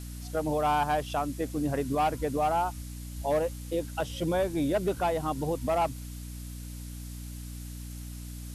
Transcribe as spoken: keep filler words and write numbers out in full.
क्रम हो रहा है शांति कुंज हरिद्वार के द्वारा, और एक अश्वमेध यज्ञ का यहाँ बहुत बड़ा